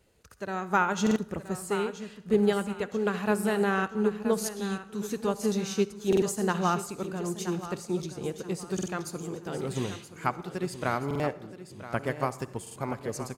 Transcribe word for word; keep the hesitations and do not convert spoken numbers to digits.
která váže tu profesi, by měla být jako nahrazena nutností tu situaci řešit tím, že se nahlásí orgánům činným v trestním řízení. Jestli to říkám srozumitelně. Rozumím. Chápu to tedy správně, tak jak vás teď poslouchám, a chtěl jsem se